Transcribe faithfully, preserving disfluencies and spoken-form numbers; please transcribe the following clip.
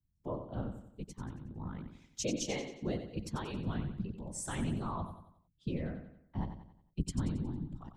full of Italian wine. Chin Chin with Italian Wine people signing off here at Italian Wine Podcast.